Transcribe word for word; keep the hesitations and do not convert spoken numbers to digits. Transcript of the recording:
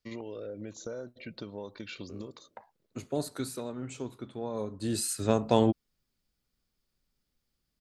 toujours euh, médecin, tu te vois quelque chose d'autre? Je pense que c'est la même chose que toi, dix, vingt ans